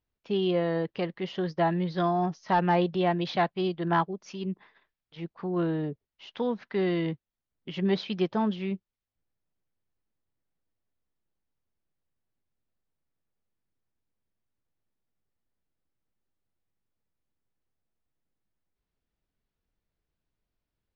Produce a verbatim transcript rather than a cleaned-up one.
C'est euh, quelque chose d'amusant. Ça m'a aidé à m'échapper de ma routine. Du coup, euh, je trouve que je me suis détendue.